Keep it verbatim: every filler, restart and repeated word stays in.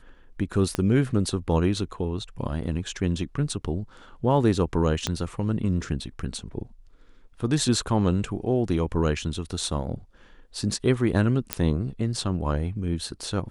because the movements of bodies are caused by an extrinsic principle, while these operations are from an intrinsic principle. For this is common to all the operations of the soul, since every animate thing in some way moves itself.